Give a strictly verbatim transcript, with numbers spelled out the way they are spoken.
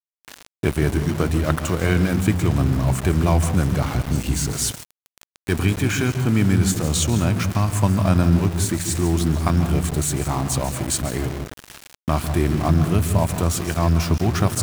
Er werde über die aktuellen Entwicklungen auf dem Laufenden gehalten, hieß es. Der britische Premierminister Sunak sprach von einem rücksichtslosen Angriff des Irans auf Israel. Nach dem Angriff auf das iranische Botschaftshaus